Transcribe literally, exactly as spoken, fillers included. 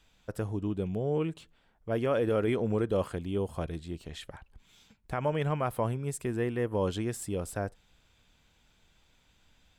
حدود ملک و یا اداره امور داخلی و خارجی کشور. تمام اینها مفاهیمی است که ذیل واژه سیاست